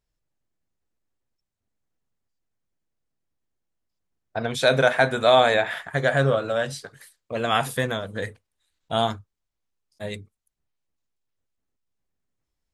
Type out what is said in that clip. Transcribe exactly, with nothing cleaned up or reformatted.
انا مش قادر احدد، اه هي حاجه حلوه ولا وحشه، ولا معفنه ولا ايه؟ اه. ايوه.